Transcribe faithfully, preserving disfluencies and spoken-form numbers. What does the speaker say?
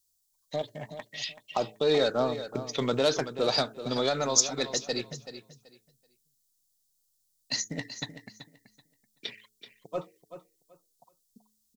حرفيا اه كنت في المدرسه، كنت بحب كنا مجالنا انا واصحابي الحته دي.